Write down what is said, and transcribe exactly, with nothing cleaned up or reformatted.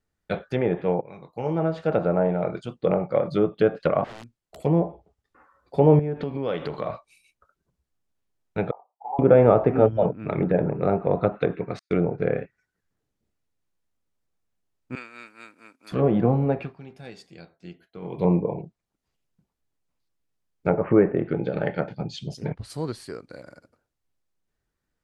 やってみると、なんかこの鳴らし方じゃないなで、ちょっとなんかずっとやってたら、あ、この、このミュート具合とか、なんかこのぐらいの当て感なのかなみたいなのがなんか分かったりとかするので、うんうんうんうんうん。それをいろんな曲に対してやっていくと、どんどんなんか増えていくんじゃないかって感じしますね。やっぱそうですよね。